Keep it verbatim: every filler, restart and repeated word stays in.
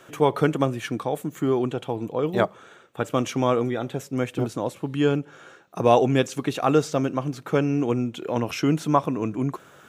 Tor könnte man sich schon kaufen für unter tausend Euro. Ja. Falls man schon mal irgendwie antesten möchte, ein bisschen ja. ausprobieren. Aber um jetzt wirklich alles damit machen zu können und auch noch schön zu machen und un